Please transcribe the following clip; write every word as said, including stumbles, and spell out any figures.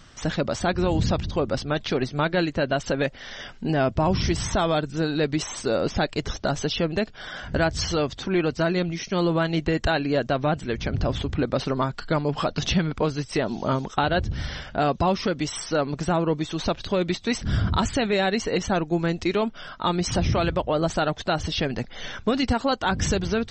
ეხება საგზაო უსაფრთხოებას, მათ შორის მაგალითად ასევე ბავშვის სავარძლების საკითხს და ასე შემდეგ, რაც ვთვლი, რომ ძალიან მნიშვნელოვანი დეტალია და ვაძლევ ჩემ თავისუფლებას, რომ აქ გამოვხატო ჩემი პოზიცია მყარად, ბავშვების მგზავრობის უსაფრთხოებისთვის, ასევე არის ეს არგუმენტი, რომ ამის საშუალება ყველას არ აქვს და ასე შემდეგ. მოდით ახლა ტაქსებზე